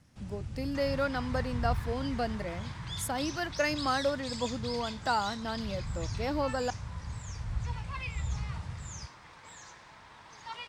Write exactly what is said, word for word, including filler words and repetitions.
ಗೊತ್ತಿಲ್ದೇ ಇರೋ ನಂಬರಿಂದ ಫೋನ್ ಬಂದ್ರೆ ಸೈಬರ್ ಕ್ರೈಮ್ ಮಾಡೋರಿರ್ಬಹುದು ಅಂತ ನಾನ್ ಎತ್ತೋಕೆ ಹೋಗಲ್ಲ.